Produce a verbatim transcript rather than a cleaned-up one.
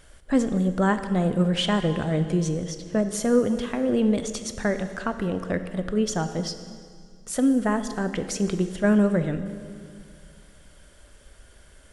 Presently a black night overshadowed our enthusiast, who had so entirely missed his part of copying clerk at a police office. Some vast object seemed to be thrown over him.